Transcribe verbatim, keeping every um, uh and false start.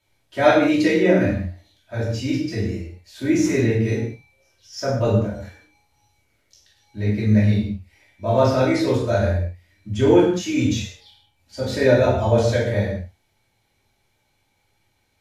क्या विधि चाहिए हमें? हर चीज चाहिए, सुई से लेके संबल तक। लेकिन नहीं, बाबा साहब ही सोचता है जो चीज सबसे ज्यादा आवश्यक है